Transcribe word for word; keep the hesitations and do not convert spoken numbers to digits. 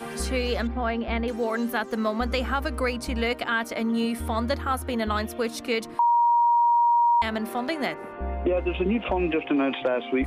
to employing any wardens at the moment. They have agreed to look at a new fund that has been announced, which could um, in funding this. Yeah, there's a new fund just announced last week